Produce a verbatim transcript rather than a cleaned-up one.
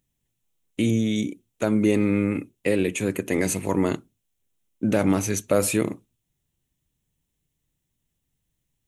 Y también el hecho de que tenga esa forma da más espacio